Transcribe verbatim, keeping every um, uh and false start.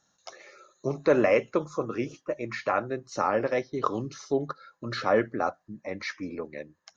Unter Leitung von Richter entstanden zahlreiche Rundfunk- und Schallplatteneinspielungen.